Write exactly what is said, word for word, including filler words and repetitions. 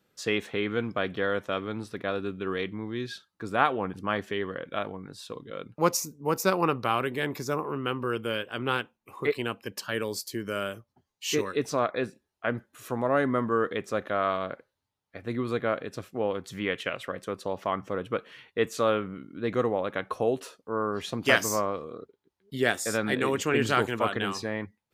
Safe Haven by Gareth Evans, the guy that did the Raid movies, because that one is my favorite. That one is so good. What's what's that one about again? Because I don't remember the. I'm not hooking it, up the titles to the short. It, it's a. It's, I'm from what I remember. It's like a. I think it was like a. It's a. Well, it's V H S, right? So it's all found footage. But it's a. They go to what, like a cult or some type yes. of a. Yes, and then I know which one you're talking about now. Insane.